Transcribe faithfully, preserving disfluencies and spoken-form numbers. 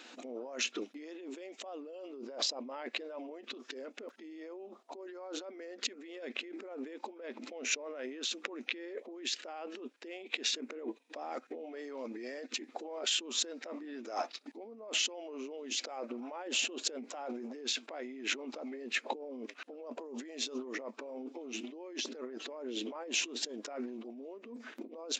com o Washington. E ele vem falando dessa máquina há muito tempo e eu, curiosamente, vim aqui para ver como é que funciona isso, porque o Estado tem que se preocupar com o meio ambiente, com a sustentabilidade. Como nós somos um Estado mais sustentável desse país, juntamente com uma província do Japão, os dois territórios mais sustentáveis do mundo, nós